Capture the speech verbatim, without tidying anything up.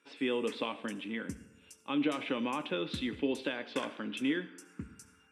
field of software engineering. I'm Joshua Matos, your full stack software engineer.